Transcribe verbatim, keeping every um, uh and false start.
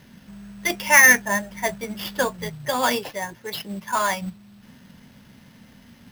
The caravan had been stopped at Gaza for some time.